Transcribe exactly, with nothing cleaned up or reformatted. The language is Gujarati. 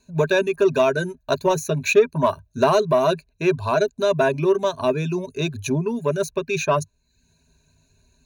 બોટેનિકલ ગાર્ડન અથવા સંક્ષેપમાં લાલબાગ એ ભારતના બેંગ્લોરમાં આવેલું એક જૂનું વનસ્પતિશાસ્ત્ર